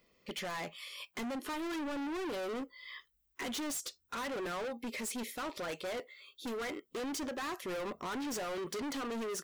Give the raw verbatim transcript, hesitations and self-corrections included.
could try. And then finally one morning, I just, I don't know, because he felt like it, he went into the bathroom on his own, didn't tell me he was